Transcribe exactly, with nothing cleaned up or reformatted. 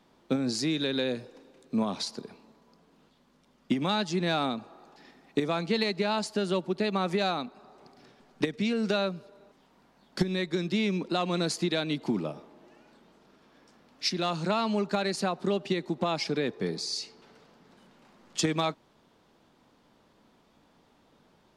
în zilele noastre. Imaginea Evangheliei de astăzi o putem avea, de pildă, când ne gândim la Mănăstirea Nicula și la hramul care se apropie cu pași repezi. Ce m-a